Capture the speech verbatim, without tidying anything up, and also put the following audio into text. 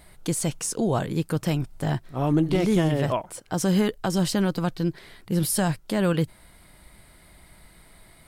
sex år gick och tänkte ja, men det livet. Kan jag, ja. Alltså, hur, alltså känner du att du har varit en liksom, sökare och lite